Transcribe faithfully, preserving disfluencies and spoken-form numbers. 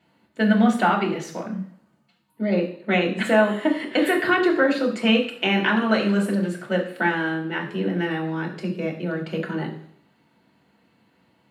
than the most obvious one. Right, right. So it's a controversial take, and I'm going to let you listen to this clip from Matthew, and then I want to get your take on it.